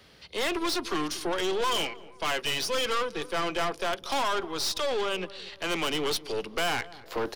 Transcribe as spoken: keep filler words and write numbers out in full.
and was approved for a loan. Five days later, they found out that card was stolen and the money was pulled back. For